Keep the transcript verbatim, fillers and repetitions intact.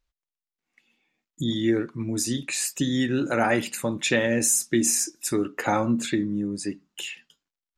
Ihr Musikstil reicht von Jazz bis zur Country Music.